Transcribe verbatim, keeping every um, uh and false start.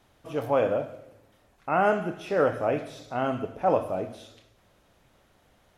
Jehoiada, and the Cherethites and the Pelethites,